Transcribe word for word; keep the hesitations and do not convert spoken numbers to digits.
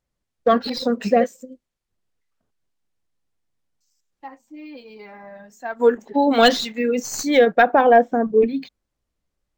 Quand ils sont classés, classés et euh, ça vaut le coup. Moi, j'y vais aussi, euh, pas par la symbolique.